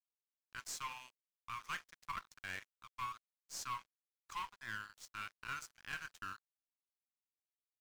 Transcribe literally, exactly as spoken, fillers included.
And so I would like to talk today about some common errors that, as an editor,